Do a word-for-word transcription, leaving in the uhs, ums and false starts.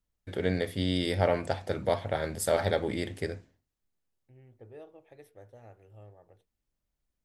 بتقول ان في هرم تحت البحر عند سواحل ابو قير كده. مم، طب ايه اغرب حاجة سمعتها عن الهرم عامة؟